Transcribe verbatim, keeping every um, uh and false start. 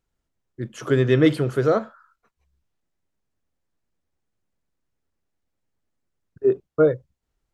Et tu connais des mecs qui ont fait ça? Et- ouais.